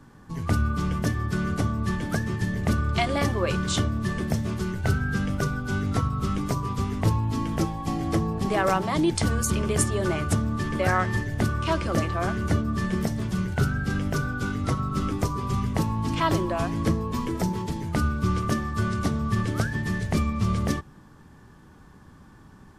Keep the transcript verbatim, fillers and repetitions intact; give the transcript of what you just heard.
and language. There are many tools in this unit. There are calculator, calendar,